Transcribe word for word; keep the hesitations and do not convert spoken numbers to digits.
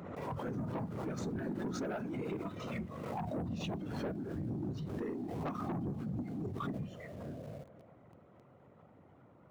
représentant du personnel non salarié qui, en condition de faible luminosité, n'est pas rare de venir au crépuscule.